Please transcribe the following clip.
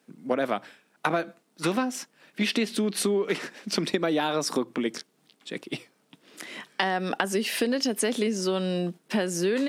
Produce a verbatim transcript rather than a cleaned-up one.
whatever. Aber sowas? Wie stehst du zu, zum Thema Jahresrückblick, Jackie? Ähm, also ich finde tatsächlich so einen persönlichen